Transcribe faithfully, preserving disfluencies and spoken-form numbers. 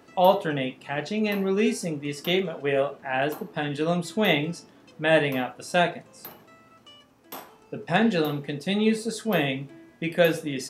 Alternate catching and releasing the escapement wheel as the pendulum swings, matting out the seconds. The pendulum continues to swing because the